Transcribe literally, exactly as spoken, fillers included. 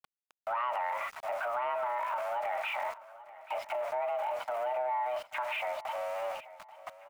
Rather, the grammar of literature is converted into literary structures and meanings.